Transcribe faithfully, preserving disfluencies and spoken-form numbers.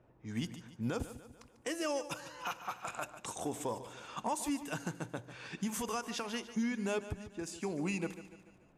huit, neuf et zéro. Trop fort. Ensuite, il vous faudra télécharger une application. Oui, une application.